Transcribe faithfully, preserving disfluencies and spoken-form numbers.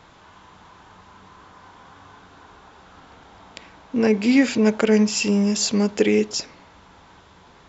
нагиев на карантине смотреть